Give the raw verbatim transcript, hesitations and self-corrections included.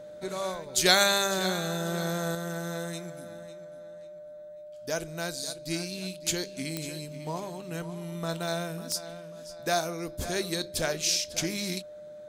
جنگ در نزدیک ایمان من است، در پی تشکیل